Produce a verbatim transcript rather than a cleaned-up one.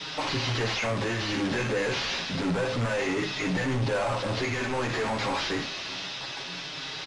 fortifications des îles d'Ebeth, de Bat Mae et d'Amida ont également été renforcées.